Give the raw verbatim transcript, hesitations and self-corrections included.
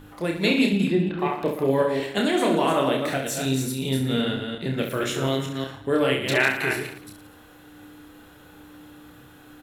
Like, maybe he didn't talk before, and there's a lot of, like, cutscenes in the in the first one where, like, Jack is...